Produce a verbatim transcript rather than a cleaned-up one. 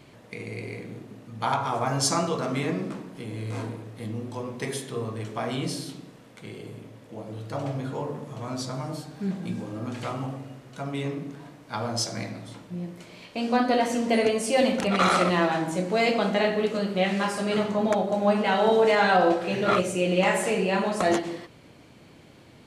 eh, va avanzando también eh, en un contexto de país que cuando estamos mejor avanza más uh-huh. y cuando no estamos tan bien avanza menos. Bien. En cuanto a las intervenciones que mencionaban, ¿se puede contar al público en general más o menos cómo, cómo es la obra o qué es lo que se le hace, digamos, al,